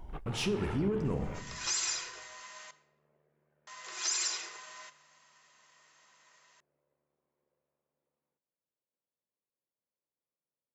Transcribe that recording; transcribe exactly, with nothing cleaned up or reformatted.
And surely he would know.